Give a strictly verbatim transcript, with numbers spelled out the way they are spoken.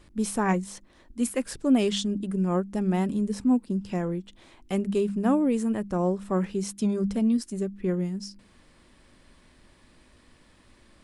Besides, this explanation ignored the man in the smoking carriage and gave no reason at all for his simultaneous disappearance.